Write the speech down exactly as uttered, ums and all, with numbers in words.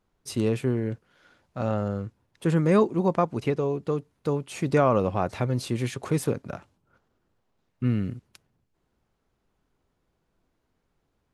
企业是，嗯、就是没有，如果把补贴都都都去掉了的话，他们其实是亏损的。嗯，